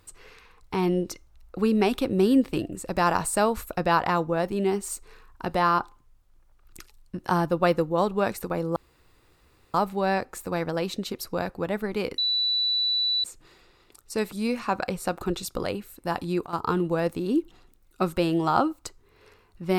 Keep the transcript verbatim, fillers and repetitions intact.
And we make it mean things about ourselves, about our worthiness, about uh, the way the world works, the way love works, the way relationships work, whatever it is. So if you have a subconscious belief that you are unworthy of being loved, then